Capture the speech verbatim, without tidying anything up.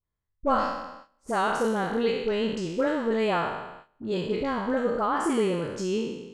வா சார் சொன்ன பிள்ளை போயிட்டு இவ்வளவு விலையா? என்கிட்ட அவ்வளவு காசு இல்லையே மச்சி.